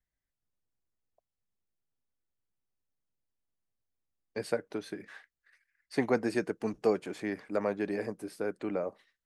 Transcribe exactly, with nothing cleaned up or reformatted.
Exacto, sí. cincuenta y siete punto ocho, sí, la mayoría de gente está de tu lado.